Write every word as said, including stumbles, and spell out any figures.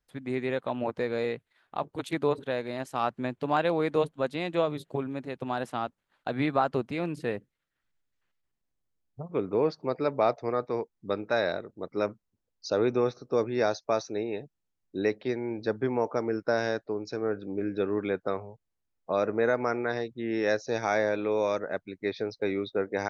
भी धीरे धीरे कम होते गए। अब कुछ ही दोस्त रह गए हैं साथ में। तुम्हारे वही दोस्त बचे हैं जो अब स्कूल में थे तुम्हारे साथ? अभी भी बात होती है उनसे? बिल्कुल दोस्त मतलब बात होना तो बनता है यार। मतलब सभी दोस्त तो अभी आसपास नहीं है, लेकिन जब भी मौका मिलता है तो उनसे मैं मिल जरूर लेता हूँ। और मेरा मानना है कि ऐसे हाय हेलो और एप्लीकेशंस का यूज करके हाय